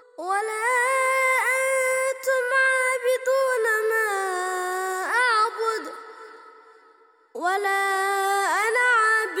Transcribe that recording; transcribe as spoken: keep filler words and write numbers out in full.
ولا أنتم عابدون ما أعبد ولا